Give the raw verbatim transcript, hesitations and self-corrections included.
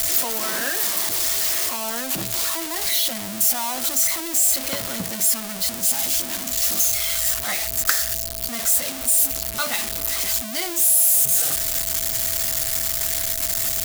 for our collection. So I'll just kind of stick it like this over to the side, you know. Alright, next things. Okay, this